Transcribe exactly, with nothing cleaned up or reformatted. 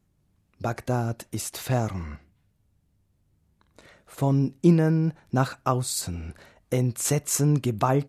Bagdad ist fern. Von innen nach außen, Entsetzen, Gewalt